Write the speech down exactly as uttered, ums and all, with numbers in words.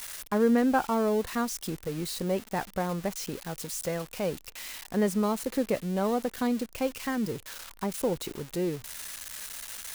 I remember our old housekeeper used to make that Brown Betty out of stale cake, and as Martha could get no other kind of cake handy, I thought it would do.